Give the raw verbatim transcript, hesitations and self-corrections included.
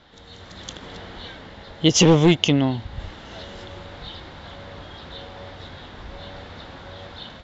Я тебя выкину